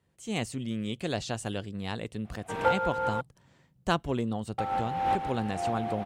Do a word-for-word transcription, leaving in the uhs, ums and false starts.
tient à souligner que la chasse à l'orignal est une pratique importante tant pour les non-autochtones que pour la nation algonquine.